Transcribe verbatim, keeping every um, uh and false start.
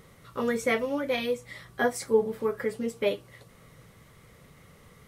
Only seven more days of school before Christmas break.